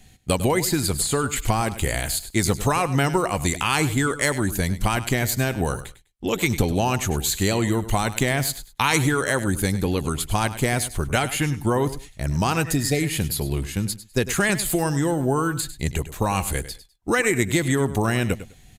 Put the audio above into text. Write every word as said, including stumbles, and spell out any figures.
The Voices of Search podcast is a proud member of the I Hear Everything podcast network. Looking to launch or scale your podcast? I Hear Everything delivers podcast production, growth, and monetization solutions that transform your words into profit. Ready to give your brand